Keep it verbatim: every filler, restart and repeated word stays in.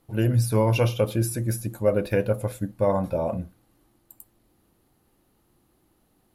Problem historischer Statistik ist die Qualität der verfügbaren Daten.